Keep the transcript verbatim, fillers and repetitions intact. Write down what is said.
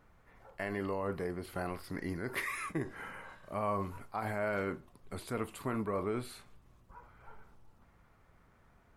Annie, Laura, Davis, Phanex, and Enoch. um, I had a set of twin brothers.